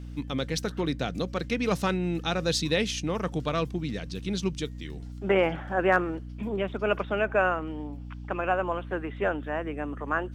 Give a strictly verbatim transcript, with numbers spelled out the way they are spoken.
amb aquesta actualitat, no? Per què Vilafant ara decideix, no, recuperar el pubillatge? Quin és l'objectiu? Bé, aviam, jo soc una persona que, que m'agrada molt les tradicions, eh, diguem, romàntiques,